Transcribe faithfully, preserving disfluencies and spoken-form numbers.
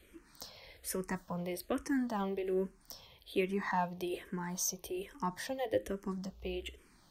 So tap on this button down below. Here you have the My City option at the top of the page.